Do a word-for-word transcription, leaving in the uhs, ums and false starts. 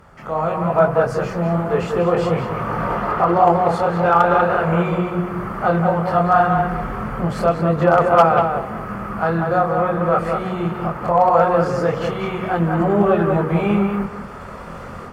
گاه مقدسشون داشته باشیم. اللهم صل علی الامین المؤتمن موسی بن جعفر البر الوفی الطاهر الزکی النور المبین